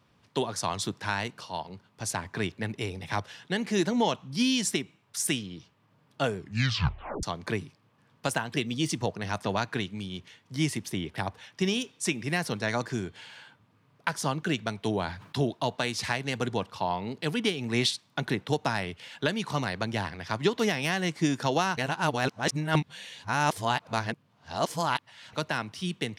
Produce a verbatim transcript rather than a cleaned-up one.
ตัวอักษรสุดท้ายของภาษากรีกนั่นเองนะครับนั่นคือทั้งหมดยี่สิบสี่เออยี่สิบอักษรกรีกภาษาอังกฤษมียี่สิบหกนะครับแต่ว่ากรีกมียี่สิบสี่ครับทีนี้สิ่งที่น่าสนใจก็คืออักษรกรีกบางตัวถูกเอาไปใช้ในบริบทของ everyday English อังกฤษทั่วไปและมีความหมายบางอย่างนะครับยกตัวอย่างง่ายเลยคือคาว่า ก็ตามที่เป็น